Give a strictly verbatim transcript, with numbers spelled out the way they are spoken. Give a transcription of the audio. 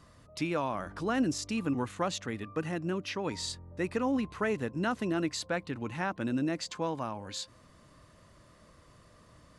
T R Glenn and Stephen were frustrated but had no choice. They could only pray that nothing unexpected would happen in the next twelve hours.